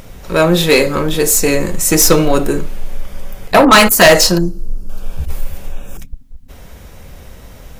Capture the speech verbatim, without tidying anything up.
Vamos ver, vamos ver se, se isso muda. É o mindset, né?